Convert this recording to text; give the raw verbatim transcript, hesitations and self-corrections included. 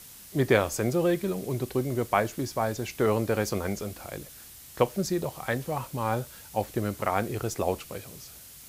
Mit der Sensorregelung unterdrücken wir beispielsweise störende Resonanzanteile. Klopfen Sie doch einfach mal auf die Membran Ihres Lautsprechers.